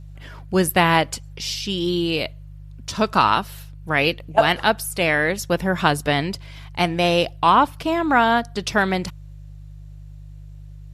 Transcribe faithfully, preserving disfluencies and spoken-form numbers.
was that she took off, right? Yep. Went upstairs with her husband, and they off camera determined